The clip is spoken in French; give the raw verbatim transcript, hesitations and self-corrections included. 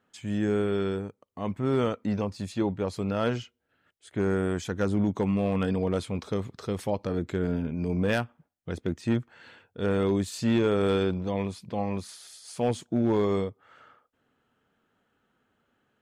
Je suis euh, un peu identifié au personnage, parce que Chaka Zulu comme moi, on a une relation très très forte avec euh, nos mères respectives. Euh, aussi euh, dans le, dans le sens où euh,